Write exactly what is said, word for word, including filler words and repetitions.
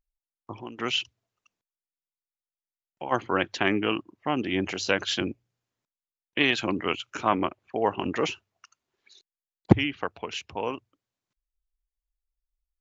one hundred. Fourth rectangle from the intersection eight hundred, comma four hundred. P for push pull.